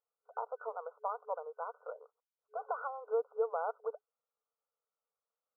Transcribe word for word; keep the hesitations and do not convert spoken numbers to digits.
ethical and responsible manufacturing. Just the high-end goods you'll love with